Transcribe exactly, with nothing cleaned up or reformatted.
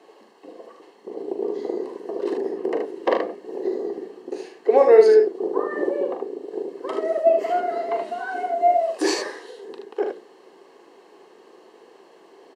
Come on, Rosie.